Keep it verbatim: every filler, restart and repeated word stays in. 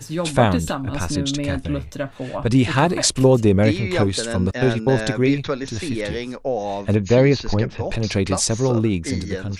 jobbar tillsammans nu med att luttra på. But he had explored the American coast from the thirty-fourth degree to the fiftieth, and at various points had penetrated several leagues into the country.